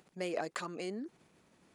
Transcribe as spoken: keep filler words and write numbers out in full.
May I come in?